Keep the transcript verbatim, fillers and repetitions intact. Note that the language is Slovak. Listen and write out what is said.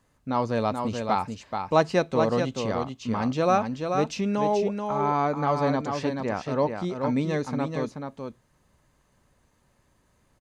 naozaj lacný špás. Platia to Platia rodičia, to rodičia manžela, manžela väčšinou, väčšinou a naozaj na to šetria roky a míňajú sa na to